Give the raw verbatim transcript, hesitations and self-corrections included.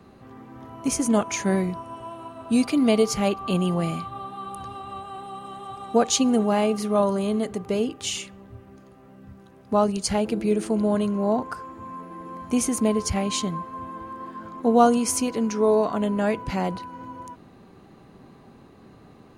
This is not true. You can meditate anywhere. Watching the waves roll in at the beach while you take a beautiful morning walk, this is meditation. Or while you sit and draw on a notepad